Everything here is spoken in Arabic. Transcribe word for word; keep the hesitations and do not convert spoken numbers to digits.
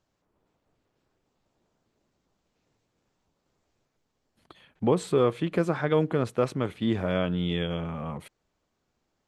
بص، في كذا حاجة ممكن استثمر فيها يعني.